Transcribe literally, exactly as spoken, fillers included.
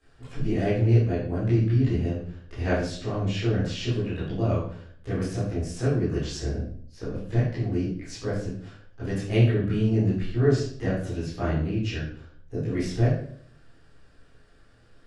For the agony it might one day be to him to have his strong assurance shivered at a blow, there was something so religious in it, so affectingly expressive of its anchor being in the purest depths of his fine nature, that the respect